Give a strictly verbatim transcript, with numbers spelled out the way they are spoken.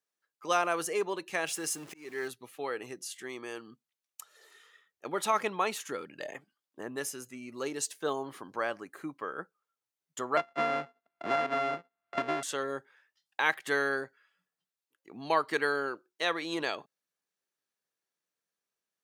Glad I was able to catch this in theaters before it hit streaming. And we're talking Maestro today. And this is the latest film from Bradley Cooper. Director, writer, producer, actor, marketer, every, you know.